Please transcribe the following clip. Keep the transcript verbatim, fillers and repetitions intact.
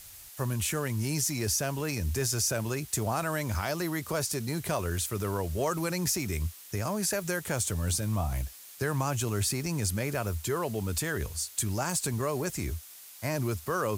From ensuring easy assembly and disassembly to honoring highly requested new colors for their award-winning seating, they always have their customers in mind. Their modular seating is made out of durable materials to last and grow with you. And with Burrow,